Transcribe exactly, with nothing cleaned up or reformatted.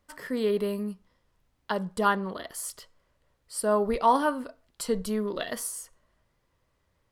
creating a done list. So we all have to-do lists.